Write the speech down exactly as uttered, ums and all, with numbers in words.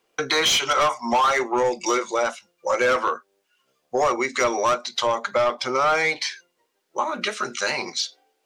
edition of My World, Live, Laugh, Whatever. Boy, we've got a lot to talk about tonight. A lot of different things.